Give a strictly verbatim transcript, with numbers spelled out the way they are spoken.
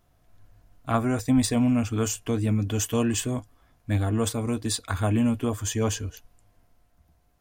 Αύριο θύμισέ μου να σου δώσω το διαμαντοστόλιστο μεγαλόσταυρο της αχαλήνωτου αφοσιώσεως.